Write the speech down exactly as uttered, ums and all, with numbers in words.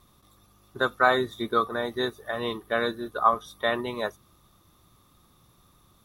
The prize recognizes and encourages outstanding achievement.